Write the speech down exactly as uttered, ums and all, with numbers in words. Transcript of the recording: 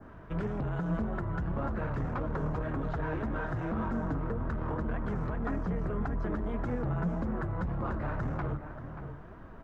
Unajifanya chezo machanganyiko wakati